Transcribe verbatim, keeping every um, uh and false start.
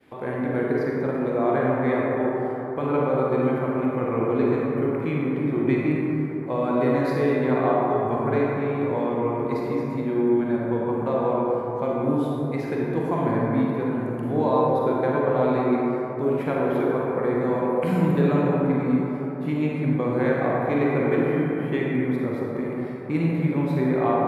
आप एंटीबायोटिक्स एक तरफ लगा रहे होंगे, आपको पंद्रह पंद्रह दिन में फर्क नहीं पड़ रहा होगा, लेकिन चुटकी मीठी सोडे की लेने से या आपको बकरे की और इस चीज़ की जो मैंने आपको बकरा और खरगोश इसका जो तुखम है बीज का, वो आप उसका कहवा बना लेंगे तो इंशाल्लाह उससे फर्क पड़ेगा। और जलन के लिए चीनी के बगैर आप केले का मिल्क शेक भी यूज़ कर सकते हैं। इन चीज़ों से आप